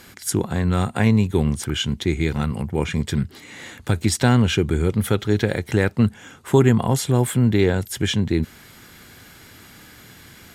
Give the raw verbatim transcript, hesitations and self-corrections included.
zu einer Einigung zwischen Teheran und Washington. Pakistanische Behördenvertreter erklärten, vor dem Auslaufen der zwischen den